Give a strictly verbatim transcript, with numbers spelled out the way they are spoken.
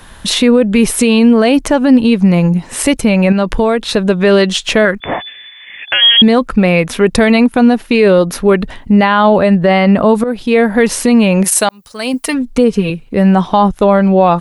She would be seen late of an evening, sitting in the porch of the village church. Milkmaids returning from the fields would now and then overhear her singing some plaintive ditty in the hawthorn walk.